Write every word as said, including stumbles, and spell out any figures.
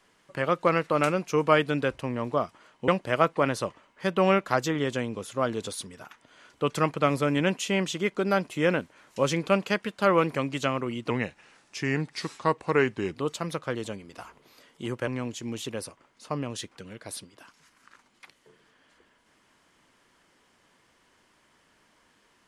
백악관을 떠나는 조 바이든 대통령과 오영 백악관에서 회동을 가질 예정인 것으로 알려졌습니다. 또 트럼프 당선인은 취임식이 끝난 뒤에는 워싱턴 캐피탈원 경기장으로 이동해 취임 축하 퍼레이드에도 참석할 예정입니다. 이후 백령 집무실에서 서명식 등을 갖습니다.